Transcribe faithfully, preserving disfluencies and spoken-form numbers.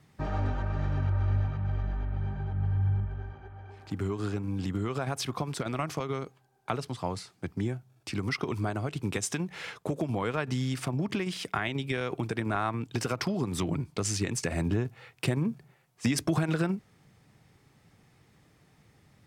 Liebe Hörerinnen, liebe Hörer, herzlich willkommen zu einer neuen Folge Alles muss raus mit mir, Thilo Mischke, und meiner heutigen Gästin, Coco Meurer, die vermutlich einige unter dem Namen Literaturensohn, das ist ihr Insta-Handle, kennen. Sie ist Buchhändlerin,